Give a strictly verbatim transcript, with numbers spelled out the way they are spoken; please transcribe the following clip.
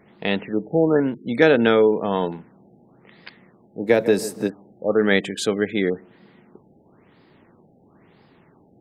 And to the pulling, you got to know, um, we got this, this other matrix over here.